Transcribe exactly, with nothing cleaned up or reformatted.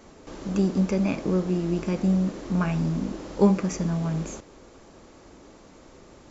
the Internet will be regarding my own personal ones